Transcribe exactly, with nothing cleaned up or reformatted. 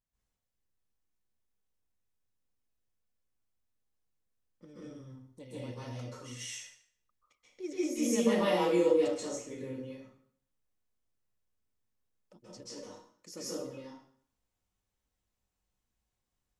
Hmm, evet bayağı yakınmış. Biz, biz, biz yine bayağı bir yol yapacağız gibi görünüyor. Bence de. Güzel olur ya.